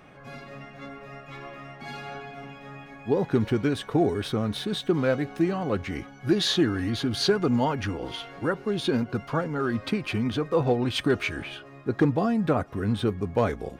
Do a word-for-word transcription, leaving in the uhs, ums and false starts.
Welcome to this course on Systematic Theology. This series of seven modules represent the primary teachings of the Holy Scriptures. The combined doctrines of the Bible